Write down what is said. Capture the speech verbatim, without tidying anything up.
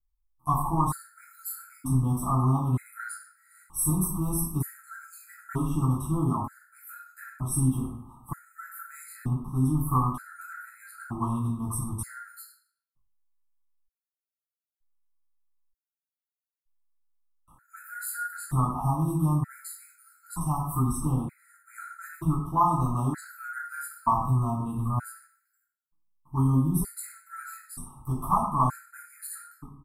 Of course, events are limited. Since this is a ratio material procedure, please refer to weighing and mixing material. So having again contact-free state, to apply the layer in laminating. We are using the cut brush